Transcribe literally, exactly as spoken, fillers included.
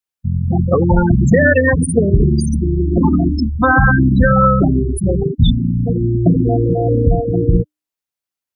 Oh, I didn't face to find your touch.